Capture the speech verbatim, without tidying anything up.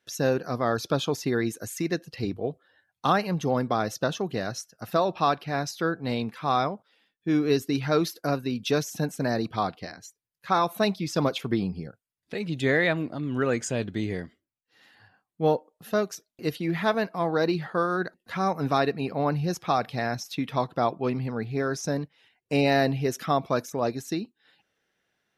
episode of our special series, A Seat at the Table. I am joined by a special guest, a fellow podcaster named Kyle, who is the host of the Just Cincinnati podcast. Kyle, thank you so much for being here. Thank you, Jerry. I'm I'm really excited to be here. Well, folks, if you haven't already heard, Kyle invited me on his podcast to talk about William Henry Harrison and his complex legacy.